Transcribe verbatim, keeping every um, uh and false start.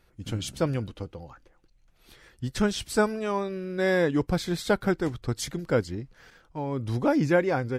이천십삼 년부터였던 것 같아요. 이천십삼 년에 요파씨를 시작할 때부터 지금까지 어, 누가 이 자리에 앉아